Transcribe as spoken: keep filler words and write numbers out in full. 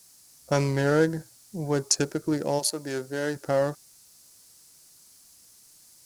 A mirag would typically also be a very powerful